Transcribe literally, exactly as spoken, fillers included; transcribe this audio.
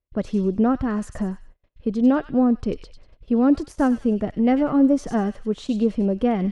But he would not ask her. He did not want it. He wanted something that never on this earth would she give him again.